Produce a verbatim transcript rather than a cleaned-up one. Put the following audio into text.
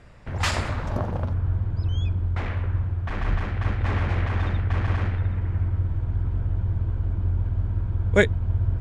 Wait.